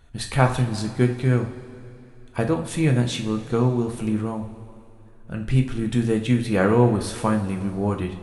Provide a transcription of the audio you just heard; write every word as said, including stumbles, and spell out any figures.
Miss Catherine is a good girl. I don't fear that she will go wilfully wrong, and people who do their duty are always finally rewarded.